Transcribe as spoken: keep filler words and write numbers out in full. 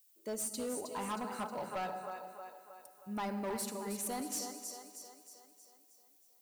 This too, I have a couple, but my most recent